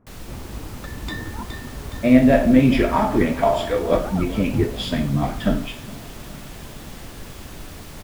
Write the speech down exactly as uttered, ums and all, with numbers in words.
And that means your operating costs go up and you can't get the same amount of tonnage.